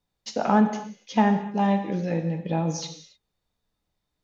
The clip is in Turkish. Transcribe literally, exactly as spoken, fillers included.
İşte antik kentler üzerine birazcık